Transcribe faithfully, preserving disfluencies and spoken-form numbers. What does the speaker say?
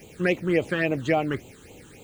make me a fan of John McCain.